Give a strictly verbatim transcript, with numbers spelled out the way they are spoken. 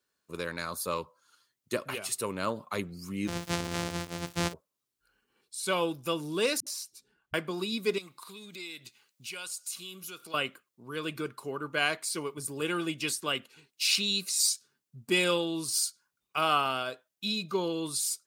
over there now. So I yeah. just don't know. I really. So the list, I believe it included just teams with like really good quarterbacks. So it was literally just like Chiefs, Bills, uh, Eagles,